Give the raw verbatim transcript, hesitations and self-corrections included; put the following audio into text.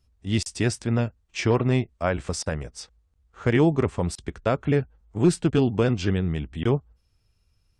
Естественно, черный альфа-самец. Хореографом спектакля выступил Бенджамин Мильпье,